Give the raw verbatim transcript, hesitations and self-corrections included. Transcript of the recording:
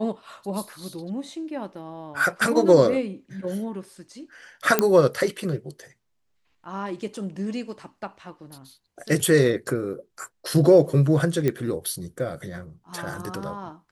어, 와, 그거 너무 신기하다. 한, 그거는 한국어, 왜 영어로 쓰지? 한국어 타이핑을 못해. 아, 이게 좀 느리고 답답하구나. 쓸 때. 애초에 그 국어 공부한 적이 별로 없으니까 그냥 잘 안 되더라고. 아,